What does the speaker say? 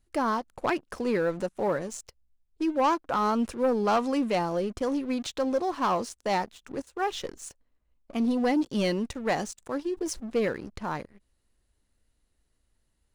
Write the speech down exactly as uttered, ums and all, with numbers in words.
got quite clear of the forest, he walked on through a lovely valley till he reached a little house thatched with rushes, and he went in to rest for he was very tired.